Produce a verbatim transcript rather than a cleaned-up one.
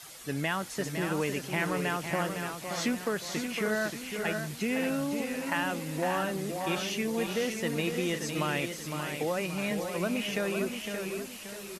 The mount system, the way the camera mounts on, super secure. I do have one issue with this, and maybe it's my boy hands, but let me show you.